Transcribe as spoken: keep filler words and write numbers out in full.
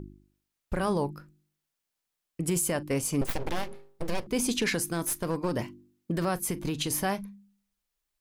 Пролог. десятое сентября две тысячи шестнадцатого года. двадцать три часа